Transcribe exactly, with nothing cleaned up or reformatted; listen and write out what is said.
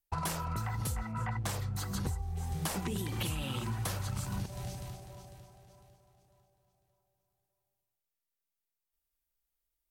Beat Game.